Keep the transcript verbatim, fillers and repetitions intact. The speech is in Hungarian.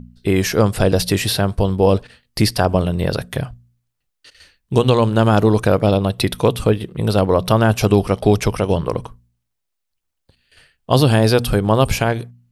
és önfejlesztési szempontból tisztában lenni ezekkel. Gondolom nem árulok el vele nagy titkot, hogy igazából a tanácsadókra, kócsokra gondolok. Az a helyzet, hogy manapság